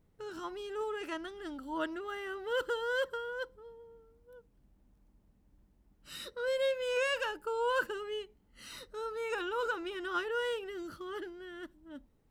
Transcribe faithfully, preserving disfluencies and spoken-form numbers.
เขามีลูกด้วยกันตั้งหนึ่งคนด้วยอะไม่ได้มีแค่กับกูเขามีมีกับลูกกับเมียน้อยด้วยอีกหนึ่งคนนะ